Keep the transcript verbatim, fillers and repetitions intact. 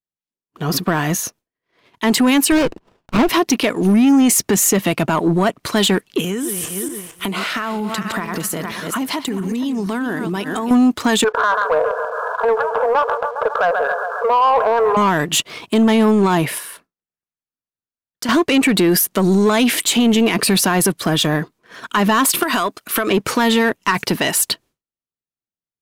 No surprise. And to answer it, I've had to get really specific about what pleasure is and how to practice it. I've had to relearn my own pleasure pathway and reconnect to pleasure, small and large, in my own life. To help introduce the life-changing exercise of pleasure, I've asked for help from a pleasure activist.